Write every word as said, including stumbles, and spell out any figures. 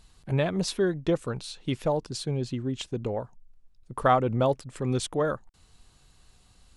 An atmospheric difference he felt as soon as he reached the door. The crowd had melted from the square.